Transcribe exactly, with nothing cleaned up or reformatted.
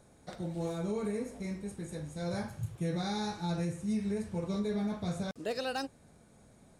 Acomodadores, gente especializada que va a decirles por dónde van a pasar.